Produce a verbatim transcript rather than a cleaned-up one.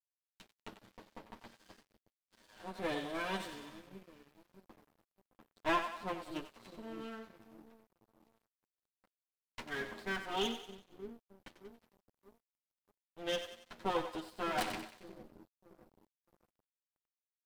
Okay, now out comes the core. Very carefully. Lift towards the side.